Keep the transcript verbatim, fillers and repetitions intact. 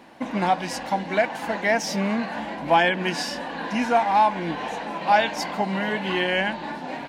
Habe ich es komplett vergessen, weil mich dieser Abend als Komödie